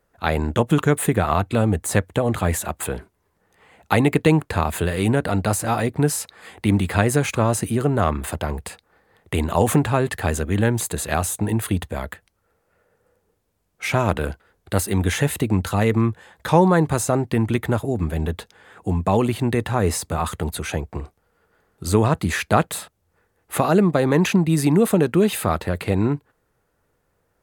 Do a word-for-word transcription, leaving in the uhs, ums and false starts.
Ein doppelköpfiger Adler mit Zepter und Reichsapfel. Eine Gedenktafel erinnert an das Ereignis, dem die Kaiserstraße ihren Namen verdankt: den Aufenthalt Kaiser Wilhelms der Erste in Friedberg. Schade, dass im geschäftigen Treiben kaum ein Passant den Blick nach oben wendet, um baulichen Details Beachtung zu schenken. So hat die Stadt, vor allem bei Menschen, die sie nur von der Durchfahrt her kennen,